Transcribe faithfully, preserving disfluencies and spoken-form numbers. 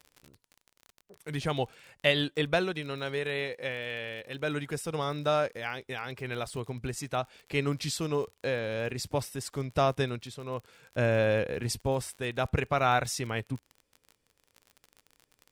diciamo è il, è il bello di non avere eh, è il bello di questa domanda e anche nella sua complessità, che non ci sono eh, risposte scontate, non ci sono eh, risposte da prepararsi, ma è tutto